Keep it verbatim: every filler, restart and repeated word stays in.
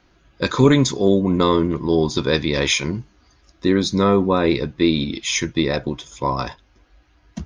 According to all known laws of aviation, there is no way a bee should be able to fly.